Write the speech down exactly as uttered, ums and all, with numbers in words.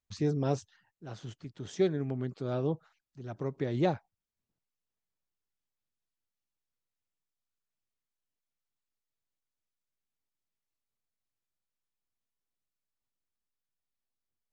si es más la sustitución en un momento dado de la propia I A.